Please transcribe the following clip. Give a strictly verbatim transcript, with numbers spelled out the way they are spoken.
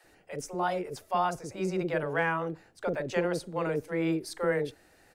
It's light, it's fast, it's easy to get around. It's got that generous one oh three square inch